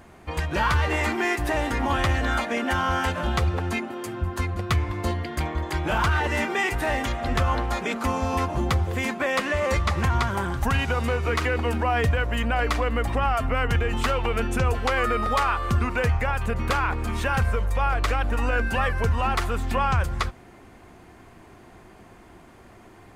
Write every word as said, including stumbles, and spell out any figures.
Ladi miten moyena binaga. Ladi miten don't be cool. Freedom is a given right. Every night women cry, bury their children until when and why do they got to die? Shots and fire, got to live life with lots of strides.